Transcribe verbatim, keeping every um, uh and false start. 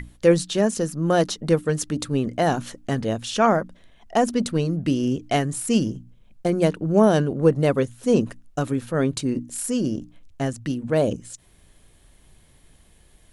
there's just as much difference between F and F sharp as between B and C, and yet one would never think of referring to C as B raised.